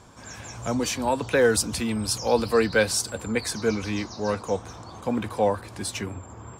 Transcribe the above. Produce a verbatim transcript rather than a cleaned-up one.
I'm wishing all the players and teams all the very best at the Mixability World Cup coming to Cork this June.